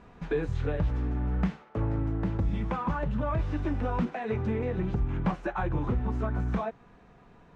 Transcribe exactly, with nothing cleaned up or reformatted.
ist recht. Die Wahrheit leuchtet im blauen L E D-Licht, was der Algorithmus sagt, das treibt.